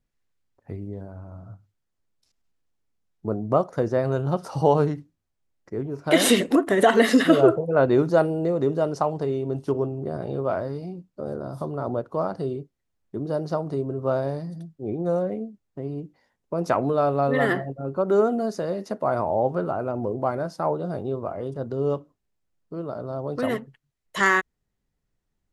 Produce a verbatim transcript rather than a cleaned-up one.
thì uh, mình bớt thời gian lên lớp thôi, kiểu như Cái thế. gì mất thời gian lên Thế là, lớp? thế là điểm danh, nếu mà điểm danh xong thì mình chuồn nha, như vậy. Rồi là hôm nào mệt quá thì điểm danh xong thì mình về nghỉ ngơi. Thì quan trọng là là, Nghĩa là, là, là, là có đứa nó sẽ chép bài hộ, với lại là mượn bài nó sau chẳng hạn, như vậy là được. Với lại là quan nghĩa là trọng thà